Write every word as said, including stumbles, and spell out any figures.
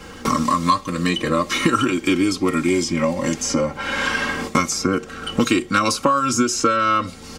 I'm, I'm not going to make it up here. It, it is what it is, you know. It's uh, that's it. Okay, now as far as this uh,